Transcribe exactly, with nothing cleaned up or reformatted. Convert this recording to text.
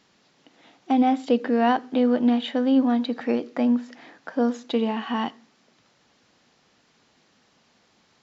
And as they grew up, they would naturally want to create things close to their heart.